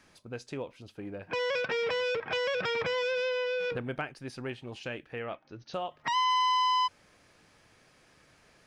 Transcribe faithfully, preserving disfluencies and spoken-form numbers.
But there's two options for you there. Then we're back to this original shape here up to the top.